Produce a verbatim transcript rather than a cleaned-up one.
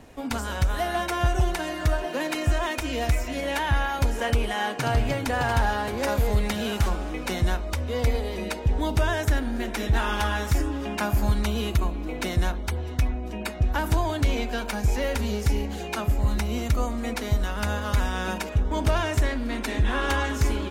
Lela maruma iwa Ganizaji asila Uzalila kayenda Afuniko tena Mubasa maintenance Afuniko tena Afunika ka service Afuniko maintenance Mubasa maintenance